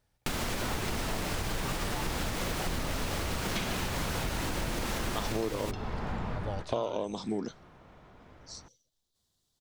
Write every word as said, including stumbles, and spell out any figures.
محمولة اه اه اه محمولة.